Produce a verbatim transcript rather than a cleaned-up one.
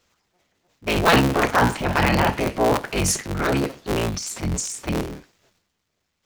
De igual importancia para el arte pop es Roy Lichtenstein.